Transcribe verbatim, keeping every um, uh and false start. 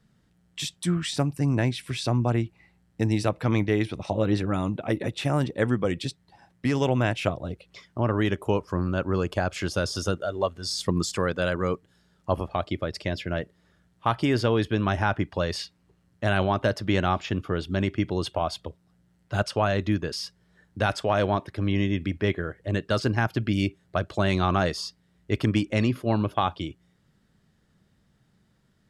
just do something nice for somebody in these upcoming days with the holidays around. I, I challenge everybody, just be a little Matt Shottlake. I want to read a quote from him that really captures this. Is that I love this from the story that I wrote off of Hockey Fights Cancer Night. Hockey has always been my happy place, and I want that to be an option for as many people as possible. That's why I do this. That's why I want the community to be bigger, and it doesn't have to be by playing on ice. It can be any form of hockey.